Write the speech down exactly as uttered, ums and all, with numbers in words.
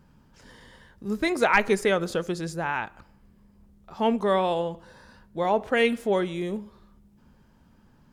The things that I can say on the surface is that, homegirl, we're all praying for you.